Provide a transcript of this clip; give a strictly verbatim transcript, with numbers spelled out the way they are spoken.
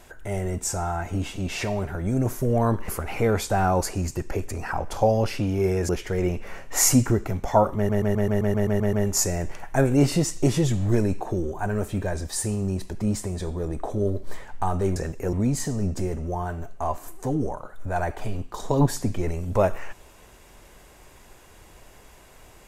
And it's uh, he, he's showing her uniform, different hairstyles. He's depicting how tall she is, illustrating secret compartments. And I mean, it's just it's just really cool. I don't know if you guys have seen these, but these things are really cool. Uh, they recently did one of Thor that I came close to getting, but